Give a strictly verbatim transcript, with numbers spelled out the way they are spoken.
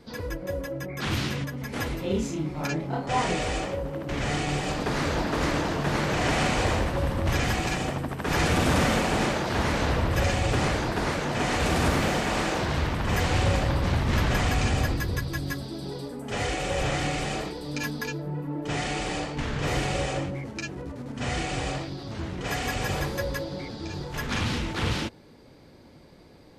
A C card acquired.